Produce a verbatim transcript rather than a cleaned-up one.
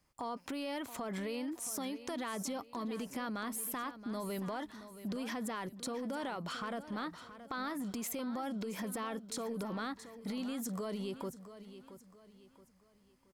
a prayer for rain संयुक्त राज्य अमेरिकामा सात नोभेम्बर दुई हजार चौध र भारतमा पाँच डिसेम्बर दुई हजार चौधमा रिलिज गरिएको